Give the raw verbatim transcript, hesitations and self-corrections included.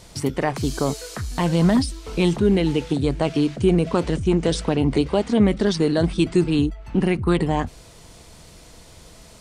de tráfico. Además, el túnel de Kiyotaki tiene cuatrocientos cuarenta y cuatro metros de longitud y, recuerda,